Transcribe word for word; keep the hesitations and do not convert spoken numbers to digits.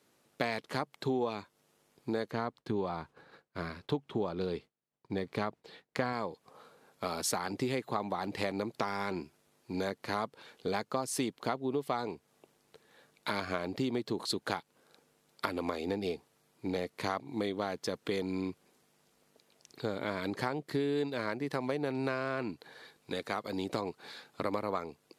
แปดครับถั่วนะครับถั่วทุกถั่วเลยนะครับเก้าสารที่ให้ความหวานแทนน้ำตาลนะครับและก็สิบครับคุณผู้ฟังอาหารที่ไม่ถูกสุขอนามัยนั่นเองนะครับไม่ว่าจะเป็นอาหารค้างคืนอาหารที่ทำไว้นานๆนะครับอันนี้ต้องระมัดระวัง